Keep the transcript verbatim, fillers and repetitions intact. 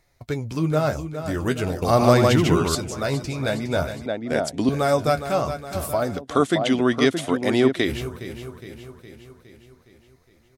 Blue Nile, the original online jeweler since nineteen ninety-nine. That's Blue Nile dot com to find the perfect jewelry gift for any occasion.